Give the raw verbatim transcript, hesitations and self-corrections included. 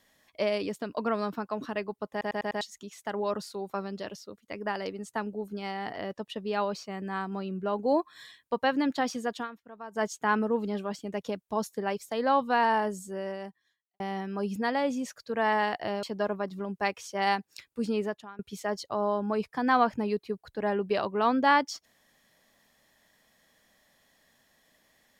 Jestem ogromną fanką Harry'ego Pottera, wszystkich Star Warsów, Avengersów i tak dalej, więc tam głównie to przewijało się na moim blogu. Po pewnym czasie zaczęłam wprowadzać tam również właśnie takie posty lifestyle'owe z moich znalezisk, które się dorwać w lumpeksie. Później zaczęłam pisać o moich kanałach na YouTube, które lubię oglądać.